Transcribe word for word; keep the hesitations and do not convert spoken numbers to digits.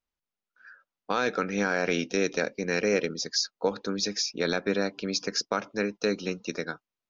Aeg on hea äriideede genereerimiseks, kohtumiseks ja läbirääkimisteks partnerite ja klientidega.